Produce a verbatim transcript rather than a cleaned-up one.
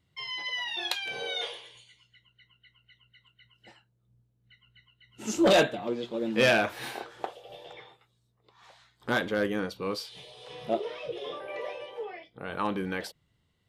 This is like a dog just fucking... Yeah. Alright, try again, I suppose. Oh. Alright, I want to do the next.